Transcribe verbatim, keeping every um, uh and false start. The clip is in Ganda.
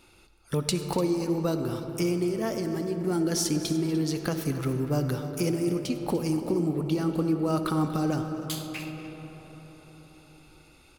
Lutikko y'e Lubaga. Eno era emanyiddwa nga Saint Mary's Cathedral Lubaga. Eno ye lutikko enkulu mu budyankoni bwa Kampala.